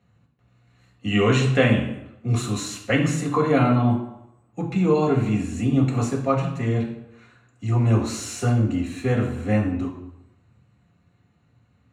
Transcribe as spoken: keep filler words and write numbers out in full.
E hoje tem um suspense coreano, o pior vizinho que você pode ter e o meu sangue fervendo.